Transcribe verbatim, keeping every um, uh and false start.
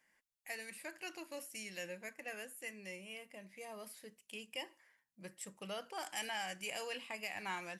انا مش فاكرة تفاصيل، انا فاكرة بس ان هي كان فيها وصفة كيكة بالشوكولاتة. انا دي اول حاجة انا